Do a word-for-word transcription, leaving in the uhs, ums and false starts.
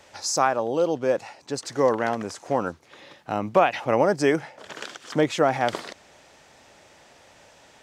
side a little bit just to go around this corner. Um, but what I want to do is make sure I have